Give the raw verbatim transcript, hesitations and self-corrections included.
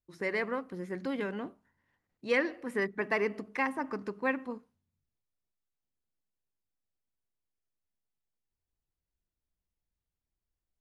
tu cerebro pues es el tuyo, ¿no? Y él pues se despertaría en tu casa con tu cuerpo.